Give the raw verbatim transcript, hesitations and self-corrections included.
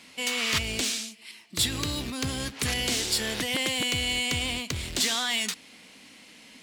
झूमते चले जाएं